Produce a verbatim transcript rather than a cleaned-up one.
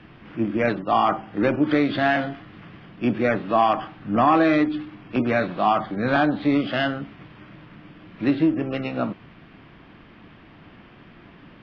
if he has got reputation, if he has got knowledge, if he has got renunciation. This is the meaning of